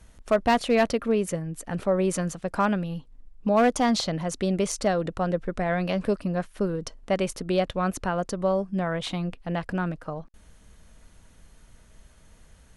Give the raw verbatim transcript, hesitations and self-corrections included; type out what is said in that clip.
For patriotic reasons and for reasons of economy, more attention has been bestowed upon the preparing and cooking of food that is to be at once palatable, nourishing, and economical.